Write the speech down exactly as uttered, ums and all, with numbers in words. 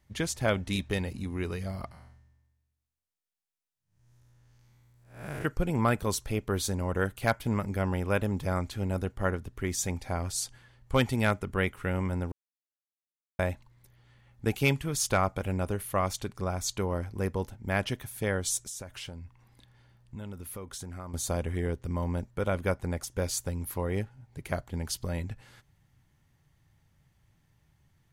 just how deep in it you really are. After putting Michael's papers in order, Captain Montgomery led him down to another part of the precinct house, pointing out the break room and the way. They came to a stop at another frosted glass door labeled Magic Affairs Section. None of the folks in Homicide are here at the moment, but I've got the next best thing for you, the captain explained.